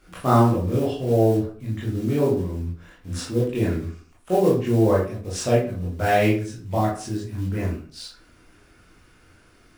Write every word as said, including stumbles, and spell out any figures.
found a little hole into the mailroom and slipped in, full of joy at the sight of the bags, boxes, and bins.